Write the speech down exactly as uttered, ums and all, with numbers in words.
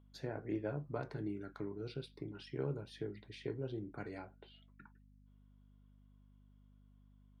En la seva vida va tenir la calorosa estimació dels seus deixebles imperials.